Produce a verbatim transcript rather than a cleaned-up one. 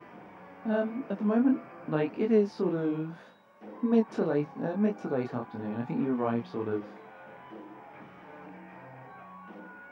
Um, at the moment, like, it is sort of mid to late, uh, mid to late afternoon. I think you arrived sort of